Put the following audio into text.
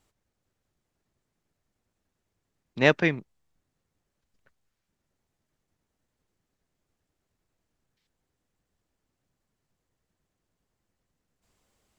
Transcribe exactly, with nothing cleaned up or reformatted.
Ne yapayım?